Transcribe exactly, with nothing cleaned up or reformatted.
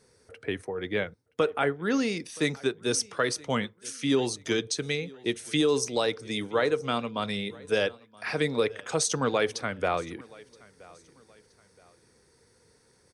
to pay for it again. But I really think that this price point feels good to me. It feels like the right amount of money that having like customer lifetime value.